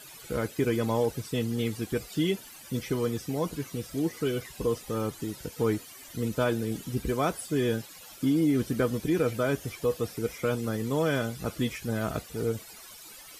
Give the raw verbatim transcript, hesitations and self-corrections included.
Акира Ямаока семь дней в заперти, ничего не смотришь, не слушаешь, просто ты такой ментальной депривации, и у тебя внутри рождается что-то совершенно иное, отличное от